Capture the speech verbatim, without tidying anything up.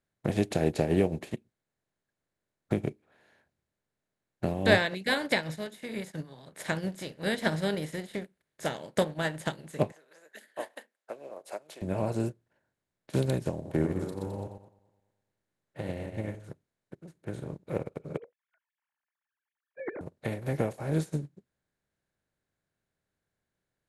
买些宅宅用品。然后对啊，你刚刚讲说去什么场景，我就想说你是去找动漫场景是不是？哦，还没有场景的话是就是那种，比如说，哎，比如说呃，哎那个反正就是